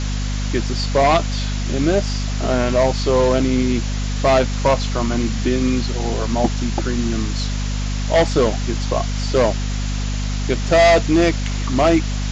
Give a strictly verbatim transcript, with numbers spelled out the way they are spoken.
gets a spot in this, and also any five plus from any bins or multi-premiums also get spots. So, get Todd, Nick, Mike,